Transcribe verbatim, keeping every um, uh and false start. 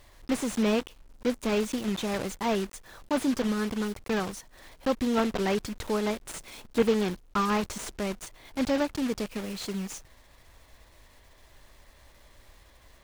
Missus Meg, with Daisy and Joe as aides, was in demand among the girls, helping run belated toilets, giving an eye to spreads, and directing the decorations.